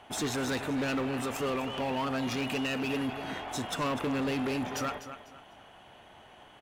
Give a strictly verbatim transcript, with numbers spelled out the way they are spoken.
As they come down towards the furlong pole line, Van Zieken now beginning to tie up in the lead, being trapped.